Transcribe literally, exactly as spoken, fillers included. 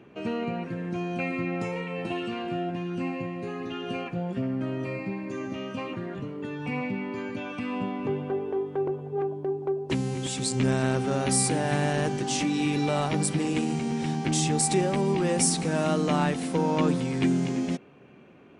She's never said that she loves me, but she'll still risk her life for you.